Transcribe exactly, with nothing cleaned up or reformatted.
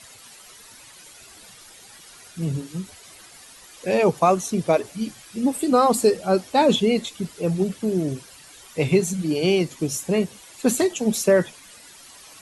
Uhum. É, eu falo assim, cara, e, e no final, você, até a gente que é muito é resiliente com esse trem, você sente um certo